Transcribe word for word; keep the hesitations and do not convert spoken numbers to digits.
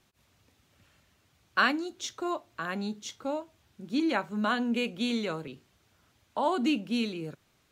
Aničko, Aničko, giljav mange giljori, odi giljir.